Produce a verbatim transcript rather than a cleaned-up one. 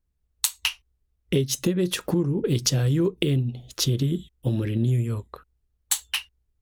Ekitebe kikuru ekya U N kiri omuri New York.